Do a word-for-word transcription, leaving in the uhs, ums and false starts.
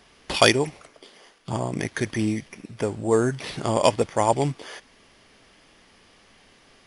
title. Um, it could be the words uh, of the problem.